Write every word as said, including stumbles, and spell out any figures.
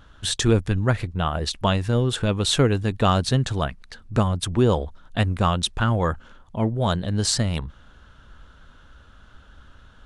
to have been recognized by those who have asserted that God's intellect, God's will, and God's power are one and the same.